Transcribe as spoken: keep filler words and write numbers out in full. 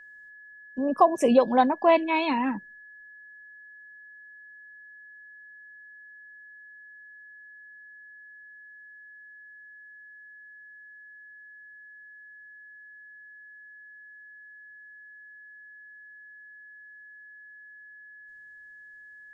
Ừ, không sử dụng là nó quên ngay à.